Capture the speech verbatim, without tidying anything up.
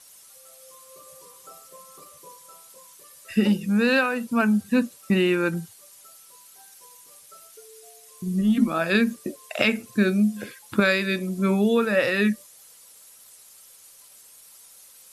Ich will euch mal einen Tipp geben. Niemals Action bei den Symbole L